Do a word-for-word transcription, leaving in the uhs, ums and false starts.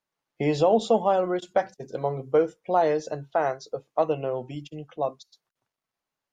He is also highly respected among both players and fans of other Norwegian clubs.